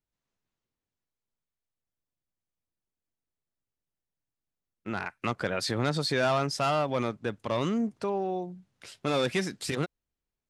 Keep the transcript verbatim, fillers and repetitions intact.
Nah, no creo. Si es una sociedad avanzada, bueno, de pronto. Bueno, es que si si es una